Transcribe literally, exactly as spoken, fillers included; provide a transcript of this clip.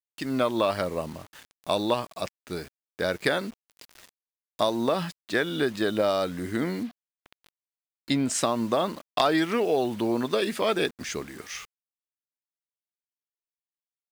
innallâhe rama. Allah attı derken Allah Celle Celaluhu'nun insandan ayrı olduğunu da ifade etmiş oluyor.